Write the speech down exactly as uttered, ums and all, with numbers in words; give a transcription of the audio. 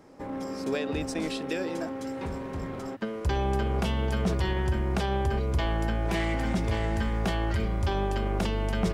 It's the way a lead singer should do it, you know?